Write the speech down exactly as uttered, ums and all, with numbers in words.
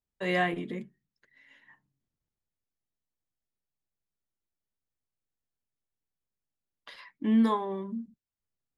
de aire. No,